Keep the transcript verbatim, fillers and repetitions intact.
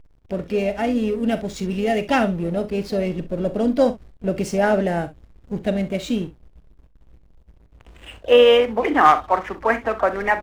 porque hay una posibilidad de cambio, ¿no? Que eso es por lo pronto lo que se habla justamente allí. Eh, bueno, por supuesto, con una